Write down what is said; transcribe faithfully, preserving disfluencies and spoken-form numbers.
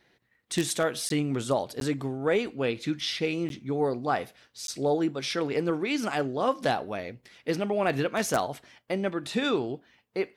to start seeing results. It's a great way to change your life slowly but surely. And the reason I love that way is, number one, I did it myself. And number two, it